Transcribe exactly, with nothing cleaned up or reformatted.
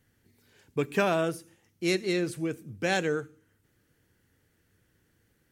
because it is with better